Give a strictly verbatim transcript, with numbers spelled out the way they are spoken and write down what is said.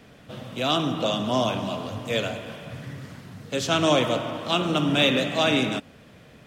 ja antaa maailmalle elämän. He sanoivat, anna meille aina